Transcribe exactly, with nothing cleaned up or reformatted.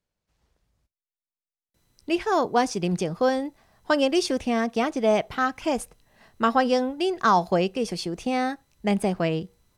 你好，我是林静芬，欢迎你收听今日的 Podcast， 嘛欢迎恁后回继续收听，咱再会。